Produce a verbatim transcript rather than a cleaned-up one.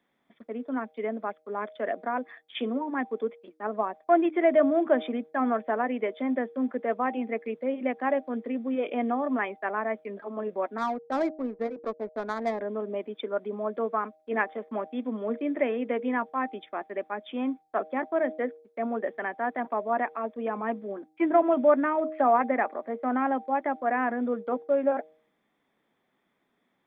a suferit un accident vascular cerebral și nu a mai putut fi salvat. Condițiile de muncă și lipsa unor salarii decente sunt câteva dintre criteriile care contribuie enorm la instalarea sindromului burnout sau epuizării profesionale în rândul medicilor din Moldova. Din acest motiv, mulți dintre ei devin apatici față de pacienți sau chiar părăsesc sistemul de sănătate în favoarea altuia mai bun. Sindromul burnout sau arderea profesională poate apărea în rândul doctorilor,